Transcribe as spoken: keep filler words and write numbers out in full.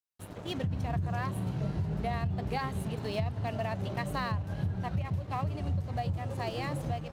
Pasti berbicara keras dan tegas gitu ya, bukan berarti kasar. Tapi aku tahu ini untuk kebaikan saya sebagai